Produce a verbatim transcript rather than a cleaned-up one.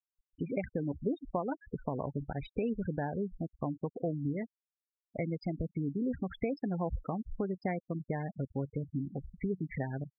Het is echter nog wisselvallig. Er vallen ook een paar stevige buien met kans op onweer. En de temperatuur die ligt nog steeds aan de hoge kant voor de tijd van het jaar. Dat wordt dertien of veertien graden.